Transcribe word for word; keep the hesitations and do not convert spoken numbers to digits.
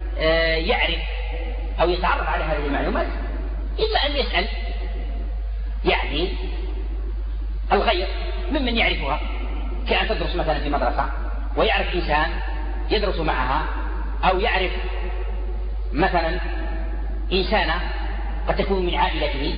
يعرف أو يتعرف على هذه المعلومات إما أن يسأل يعني الغير ممن يعرفها، كأن تدرس مثلا في مدرسة ويعرف إنسان يدرس معها، أو يعرف مثلا إنسانة قد تكون من عائلته